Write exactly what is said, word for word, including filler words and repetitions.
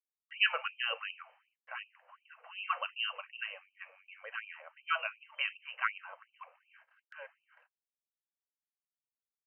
因为文艺没有在读，不因为文艺文艺ยังยังไม่ได้ครับย้อนหลังเปลี่ยนวิธีการครับ